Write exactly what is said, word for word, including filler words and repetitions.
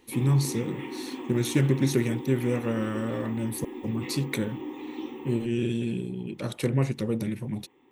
finance, euh, je me suis un peu plus orienté vers euh, l'informatique. euh, Et actuellement, je travaille dans l'informatique.